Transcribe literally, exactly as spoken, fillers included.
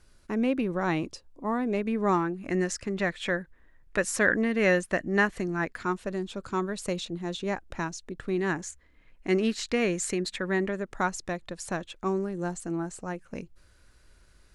I may be right, or I may be wrong in this conjecture, but certain it is that nothing like confidential conversation has yet passed between us, and each day seems to render the prospect of such only less and less likely.